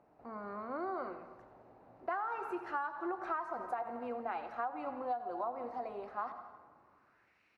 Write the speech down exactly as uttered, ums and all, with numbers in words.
อืมได้สิคะคุณลูกค้าสนใจเป็นวิวไหนคะวิวเมืองหรือว่าวิวทะเลคะ